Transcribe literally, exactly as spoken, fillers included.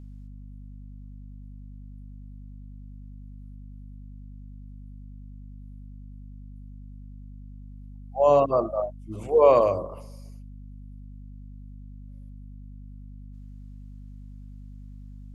Voilà, tu vois.